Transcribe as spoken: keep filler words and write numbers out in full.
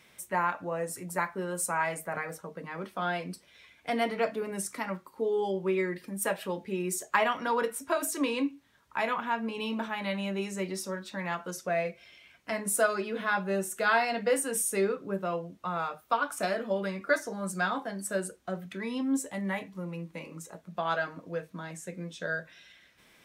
That was exactly the size that I was hoping I would find, and ended up doing this kind of cool, weird, conceptual piece. I don't know what it's supposed to mean. I don't have meaning behind any of these. They just sort of turn out this way. And so you have this guy in a business suit with a uh, fox head holding a crystal in his mouth, and it says, "Of dreams and night blooming things" at the bottom with my signature.